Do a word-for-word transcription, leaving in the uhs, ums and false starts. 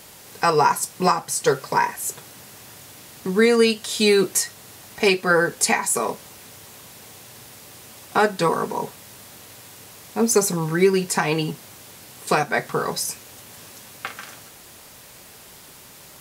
a lobster clasp. Really cute paper tassel. Adorable. Those are some really tiny flat back pearls.